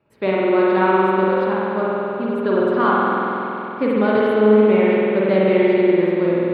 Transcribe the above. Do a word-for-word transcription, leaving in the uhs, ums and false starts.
His family while John was still a child, well, he was still a toddler. His mother still remarried, but that marriage ended as well.